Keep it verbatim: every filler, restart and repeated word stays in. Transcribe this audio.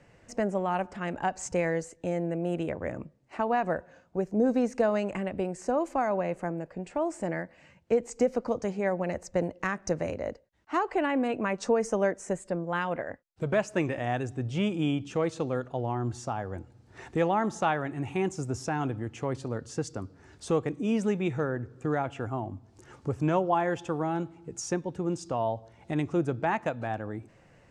spends a lot of time upstairs in the media room. However, with movies going and it being so far away from the control center, it's difficult to hear when it's been activated. How can I make my Choice Alert system louder? The best thing to add is the G E Choice Alert Alarm Siren. The alarm siren enhances the sound of your Choice Alert system so it can easily be heard throughout your home. With no wires to run, it's simple to install and includes a backup battery.